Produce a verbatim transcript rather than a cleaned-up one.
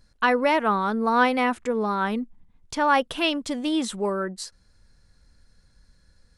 I read on line after line till I came to these words.